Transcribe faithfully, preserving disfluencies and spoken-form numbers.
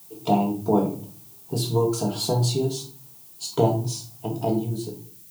a dying poet. His works are sensuous, dense, and elusive.